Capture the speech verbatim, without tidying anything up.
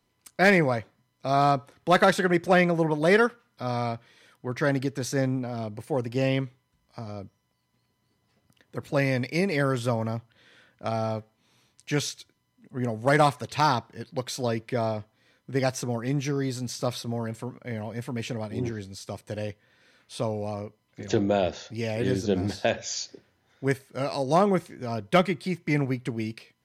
Anyway, uh, Blackhawks are going to be playing a little bit later. Uh, we're trying to get this in uh, before the game. Uh, they're playing in Arizona. Uh, just, you know, right off the top, it looks like uh, they got some more injuries and stuff, some more info, you know, information about injuries and stuff today. So uh, it's know, a mess. Yeah, it, it is, is a mess. mess. With uh, along with uh, Duncan Keith being week to week,